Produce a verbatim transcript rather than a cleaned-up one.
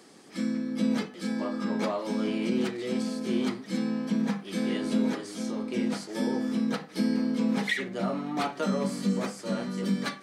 Без похвалы и лести и без высоких слов всегда матрос-спасатель